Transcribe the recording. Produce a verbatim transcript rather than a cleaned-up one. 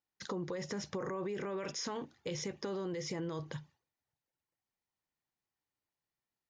compuestas por Robbie Robertson, excepto donde se anota.